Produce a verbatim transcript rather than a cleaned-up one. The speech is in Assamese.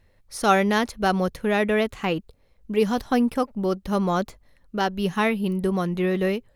সৰনাথ বা মথুৰাৰ দৰে ঠাইত বৃহৎ সংখ্যক বৌদ্ধ মঠ বা বিহাৰ হিন্দু মন্দিৰলৈ